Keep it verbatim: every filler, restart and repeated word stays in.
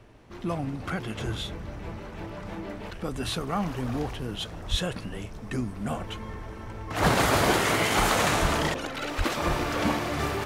long predators. But the surrounding waters certainly do not.